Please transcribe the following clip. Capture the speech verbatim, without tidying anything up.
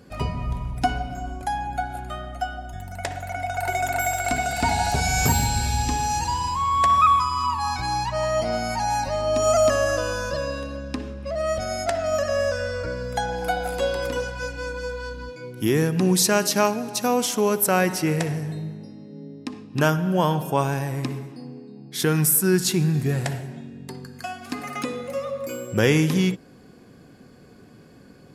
夜幕下悄悄说再见，难忘怀生死情缘，每一